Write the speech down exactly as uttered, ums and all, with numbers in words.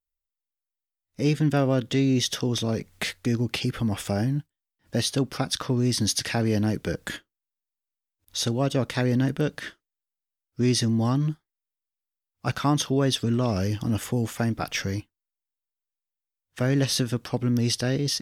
Even though I do use tools like Google Keep on my phone, there's still practical reasons to carry a notebook. So why do I carry a notebook? Reason one, I can't always rely on a full phone battery. Very less of a problem these days